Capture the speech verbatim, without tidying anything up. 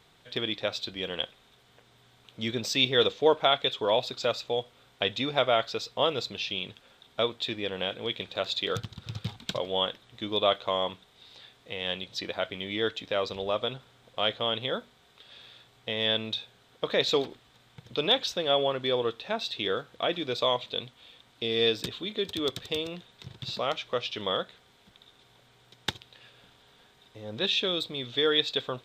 connectivity test to the internet. You can see here the four packets were all successful. I do have access on this machine out to the internet, and we can test here if I want google dot com, and you can see the Happy New Year two thousand eleven icon here. And okay, so the next thing I want to be able to test here, I do this often, is if we could do a ping slash question mark, and this shows me various different